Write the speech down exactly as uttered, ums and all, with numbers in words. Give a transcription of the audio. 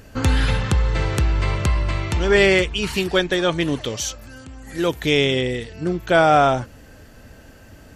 nueve y cincuenta y dos minutos. Lo que nunca